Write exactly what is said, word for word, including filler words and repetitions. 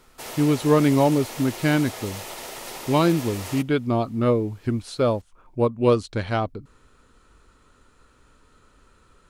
He was running almost mechanically. Blindly, he did not know himself what was to happen.